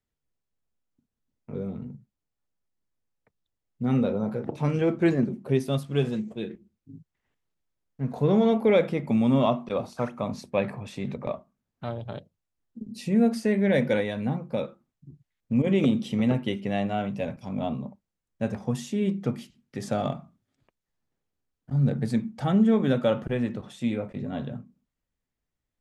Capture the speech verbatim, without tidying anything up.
うん。なんだろう、なんか誕生日プレゼント、クリスマスプレゼントで、子供の頃は結構物あってはサッカーのスパイク欲しいとか、はいはい。中学生ぐらいから、いや、なんか無理に決めなきゃいけないな、みたいな感があるの。だって欲しい時ってさ、なんだ、別に誕生日だからプレゼント欲しいわけじゃないじゃん。